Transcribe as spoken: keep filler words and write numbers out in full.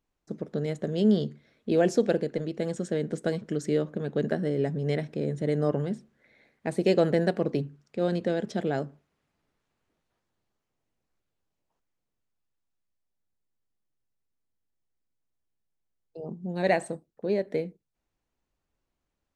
oportunidades también y igual súper que te invitan a esos eventos tan exclusivos que me cuentas de las mineras que deben ser enormes. Así que contenta por ti. Qué bonito haber charlado. Un abrazo. Cuídate.